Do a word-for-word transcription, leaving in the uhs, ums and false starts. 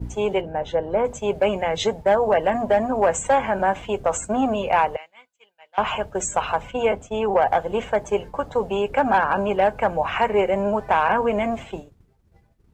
للمجلات بين جدة ولندن، وساهم في تصميم إعلانات الملاحق الصحفية وأغلفة الكتب، كما عمل كمحرر متعاون في